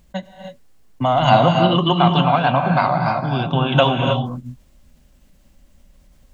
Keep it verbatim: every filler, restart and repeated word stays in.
Mà hả lúc lúc lúc nào tôi nói là nó cũng bảo là hả ui tôi đâu mà đâu.